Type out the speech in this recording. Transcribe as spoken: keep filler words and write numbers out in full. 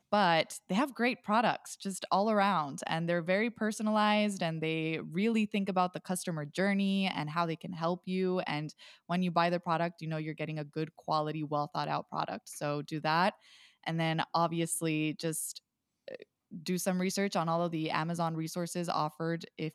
but they have great products just all around, and they're very personalized, and they really think about the customer journey and how they can help you. And when you buy the product, you know you're getting a good quality, well thought out product. So do that. And then obviously just do some research on all of the Amazon resources offered if